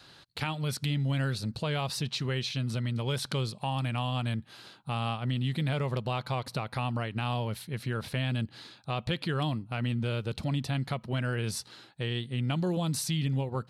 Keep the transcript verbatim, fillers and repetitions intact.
countless game winners and playoff situations. I mean, the list goes on and on. And uh, I mean, you can head over to blackhawks dot com right now if if you're a fan and uh, pick your own. I mean, the the twenty ten Cup winner is a, a number one seed in what we're